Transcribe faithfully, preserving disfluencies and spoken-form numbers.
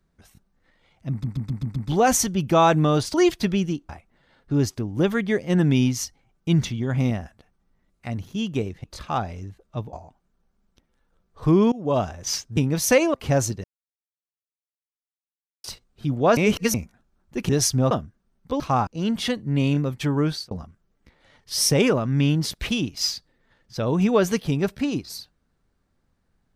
And blessed be God most, believed to be the I, who has delivered your enemies into your hand. And he gave him tithe of all. Who was the king of Salem? Melchizedek. He was a king. The king of Milcom, the ancient name of Jerusalem. Salem means peace, so he was the king of peace.